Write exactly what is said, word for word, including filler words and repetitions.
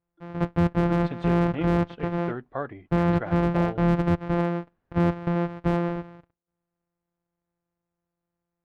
since it enables a third party to track all